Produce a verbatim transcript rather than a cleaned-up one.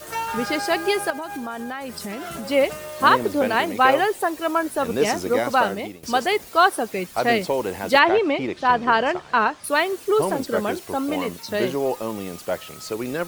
विशेषज्ञ सभक माननाइ छनि जे हाथ धोनाइ वायरल संक्रमण सबके रोकबा में मदद क सकैत छै, जाहि में साधारण आ स्वाइन फ्लू संक्रमण सम्मिलित छै।